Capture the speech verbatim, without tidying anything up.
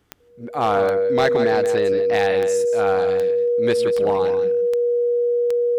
uh, Michael Madsen as uh, Mister Blonde.